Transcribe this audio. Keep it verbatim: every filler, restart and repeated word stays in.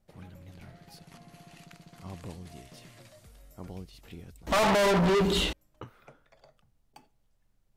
Больно мне нравится. Обалдеть. Обалдеть приятно. Обалдеть.